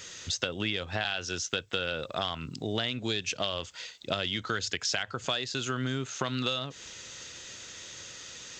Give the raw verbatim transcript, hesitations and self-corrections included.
that Leo has is that the um, language of uh, Eucharistic sacrifice is removed from the